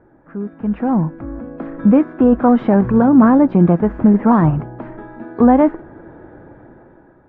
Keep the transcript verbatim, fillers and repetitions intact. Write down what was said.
Cruise control. This vehicle shows low mileage and has a smooth ride. Let us